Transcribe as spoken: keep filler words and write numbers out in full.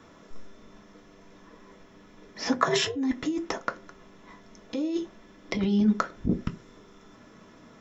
закажи напиток эй дринк